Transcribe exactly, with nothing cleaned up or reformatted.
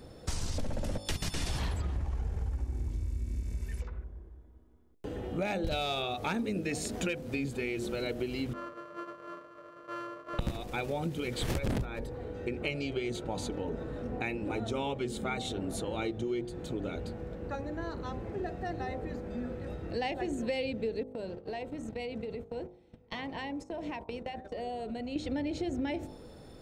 Well, uh, I'm in this trip these days where I believe uh, I want to express that in any ways possible, and my job is fashion, so I do it through that. Kangana, आपको लगता है life is beautiful? Life is very beautiful. Life is very beautiful, and I am so happy that uh, Manish Manish is my